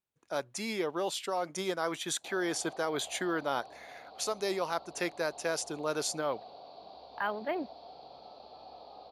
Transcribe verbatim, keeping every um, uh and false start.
a D, a real strong D, and I was just curious if that was true or not. Someday you'll have to take that test and let us know. I will do.